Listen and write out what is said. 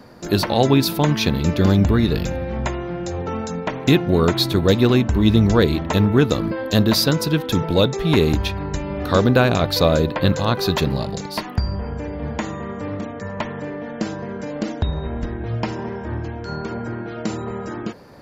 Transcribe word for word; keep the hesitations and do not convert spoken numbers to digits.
is always functioning during breathing. It works to regulate breathing rate and rhythm and is sensitive to blood pH, carbon dioxide, and oxygen levels.